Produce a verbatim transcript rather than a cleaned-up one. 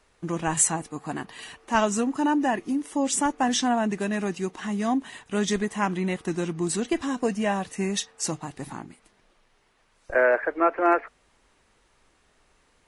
رو رصد بکنن. تقاضا می‌کنم در این فرصت برای شنوندگان رادیو پیام راجع به تمرین اقتدار بزرگ پهپادی ارتش صحبت بفرمایید. خدمتتون هست.